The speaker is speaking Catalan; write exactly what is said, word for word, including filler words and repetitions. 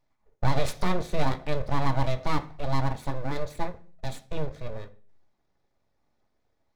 La distància entre la veritat i la versemblança és ínfima.